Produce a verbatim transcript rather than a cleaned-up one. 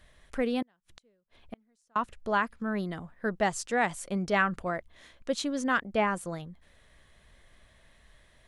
Pretty enough, too, in her soft black merino, her best dress in Downport, but she was not dazzling.